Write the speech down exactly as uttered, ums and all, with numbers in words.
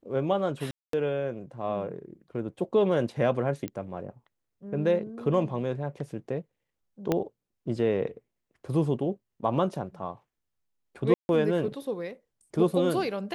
웬만한 조기들은 다 음. 그래도 조금은 제압을 할 수 있단 말이야. 근데 그런 음. 방면을 생각했을 때 또 음. 이제 교도소도 만만치 않다. 왜? 근데 교도소에는 교도소 왜? 교도소는 목공소 이런데?